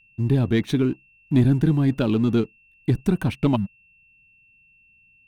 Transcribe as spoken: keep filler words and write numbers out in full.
എന്റെ അപേക്ഷകൾ നിരന്തരമായി തള്ളുന്നത് എത്ര കഷ്ടമാണ്.